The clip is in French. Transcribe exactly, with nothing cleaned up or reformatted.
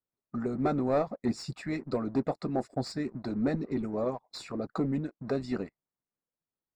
Le manoir est situé dans le département français de Maine-et-Loire, sur la commune d'Aviré.